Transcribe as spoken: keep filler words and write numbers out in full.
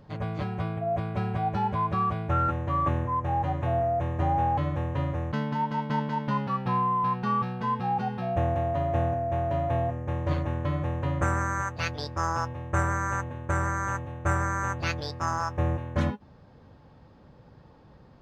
Let me go.